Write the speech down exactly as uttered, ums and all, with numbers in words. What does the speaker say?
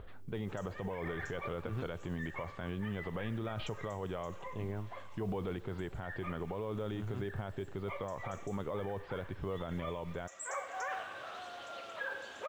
De inkább ezt a baloldali félterületet uh-huh. szereti mindig használni, hogy mi az a beindulásokra, hogy a igen. jobboldali középhátvéd meg a baloldali uh-huh. középhátvéd között a hákó meg aleva ott szereti fölvenni a labdát.